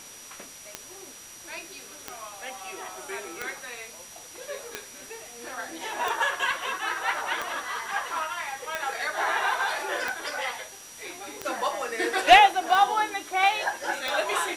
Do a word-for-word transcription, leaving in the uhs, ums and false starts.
Thank you for Thank you for being here. Happy birthday. You big sister. All right. There's a bubble in the cake. Let me see.